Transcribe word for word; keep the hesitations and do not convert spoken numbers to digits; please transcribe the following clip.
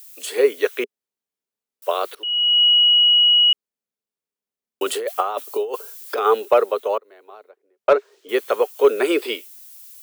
मुझे यकीन बात हो, मुझे आपको काम पर बतौर मेहमान रखने पर यह तवक्को नहीं थी।